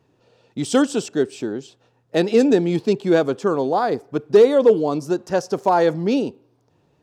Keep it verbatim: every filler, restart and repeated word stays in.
You search the Scriptures, and in them you think you have eternal life, but they are the ones that testify of me.